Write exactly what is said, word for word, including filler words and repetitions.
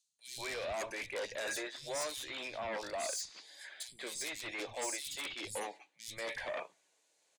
We are obligated at least once in our lives to visit the holy city of Mecca.